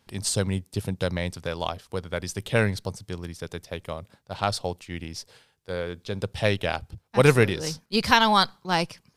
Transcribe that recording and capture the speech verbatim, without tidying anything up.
in so many different domains of their life, whether that is the caring responsibilities that they take on, the household duties, the gender pay gap, whatever Absolutely. It is. You kind of want like